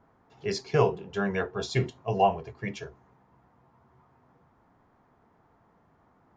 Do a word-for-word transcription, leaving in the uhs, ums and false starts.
is killed during their pursuit along with the creature.